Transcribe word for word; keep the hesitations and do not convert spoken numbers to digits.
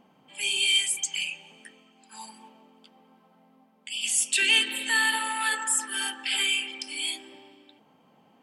These streets that once were paved in